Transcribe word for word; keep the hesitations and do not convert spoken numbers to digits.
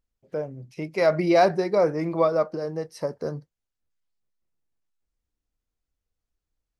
Saturn ठीक है, अभी याद रहेगा, रिंग वाला प्लेनेट सैटर्न।